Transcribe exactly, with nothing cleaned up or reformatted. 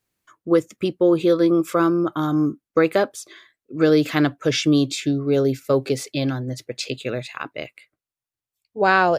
with people healing from um, breakups really kind of pushed me to really focus in on this particular topic. Wow.